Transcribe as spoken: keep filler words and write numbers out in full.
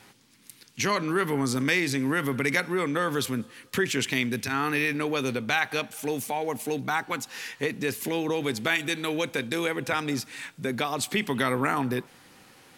Jordan River was an amazing river, but it got real nervous when preachers came to town. They didn't know whether to back up, flow forward, flow backwards. It just flowed over its bank, didn't know what to do every time these the God's people got around it.